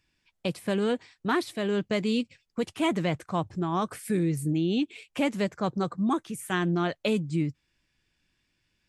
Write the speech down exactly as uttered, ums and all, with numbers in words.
egyfelől, másfelől pedig, hogy kedvet kapnak főzni, kedvet kapnak Maki-szánnal együtt